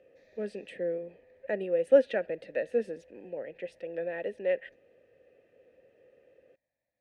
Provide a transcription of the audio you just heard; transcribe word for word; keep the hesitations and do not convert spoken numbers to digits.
Wasn't true. Anyways, let's jump into this. This is more interesting than that, isn't it?